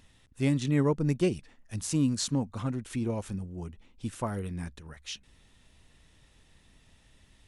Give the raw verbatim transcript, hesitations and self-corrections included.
The engineer opened the gate, and seeing smoke a hundred feet off in the wood, he fired in that direction.